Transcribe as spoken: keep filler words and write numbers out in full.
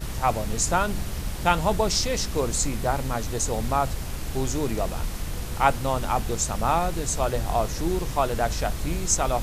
توانستند تنها با شش کرسی در مجلس امت حضور یابند. عدنان عبدالصمد، صالح عاشور، خالد الشتی، صلاح